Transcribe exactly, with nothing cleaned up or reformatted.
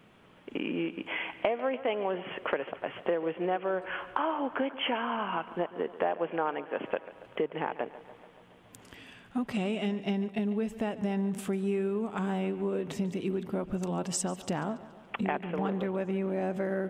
You, everything was criticized. There was never, oh, good job. That, that, that was non-existent. Didn't happen. Okay, and, and, and with that then for you, I would think that you would grow up with a lot of self-doubt. You Absolutely. Would wonder whether you were ever